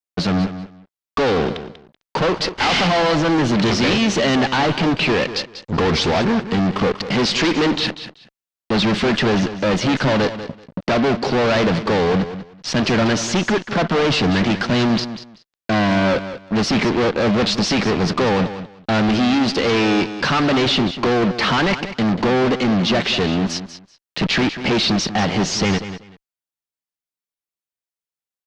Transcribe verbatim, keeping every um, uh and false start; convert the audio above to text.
Gold. Quote, alcoholism is a disease and I can cure it. Goldschlager, end quote. His treatment was referred to as, as he called it, double chloride of gold, centered on a secret preparation that he claimed uh, the secret of which the secret was gold. Um, he used a combination gold tonic and gold injections to treat patients at his sanitarium.